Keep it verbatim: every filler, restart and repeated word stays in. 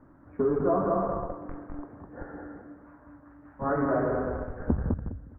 Show yourself. All right, guys.